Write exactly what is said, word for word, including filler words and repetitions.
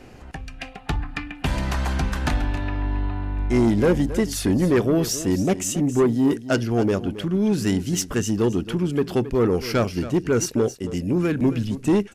Et l'invité de ce numéro, c'est Maxime Boyer, adjoint au maire de Toulouse et vice-président de Toulouse Métropole en charge des déplacements et des nouvelles mobilités.